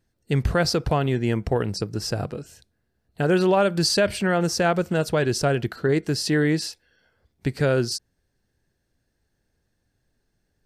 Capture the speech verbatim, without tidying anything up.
impress upon you the importance of the Sabbath. Now, there's a lot of deception around the Sabbath, and that's why I decided to create this series, because